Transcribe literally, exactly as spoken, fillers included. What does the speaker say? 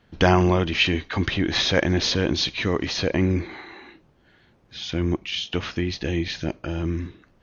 download if your computer's set in a certain security setting. So much stuff these days that um,